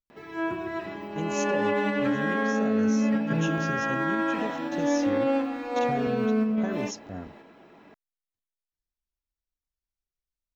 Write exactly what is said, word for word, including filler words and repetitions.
Instead, the nucellus produces a nutritive tissue termed perisperm.